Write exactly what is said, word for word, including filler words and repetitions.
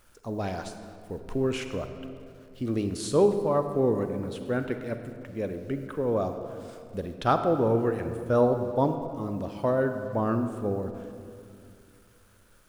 Alas, for poor Strut. He leaned so far forward in his frantic effort to get a big crow out that he toppled over and fell bump on the hard barn floor.